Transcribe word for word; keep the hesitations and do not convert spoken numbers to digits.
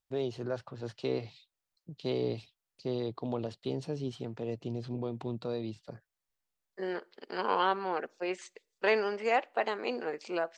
me dices las cosas que, que, que como las piensas y siempre tienes un buen punto de vista. No, no, amor, pues renunciar para mí no es la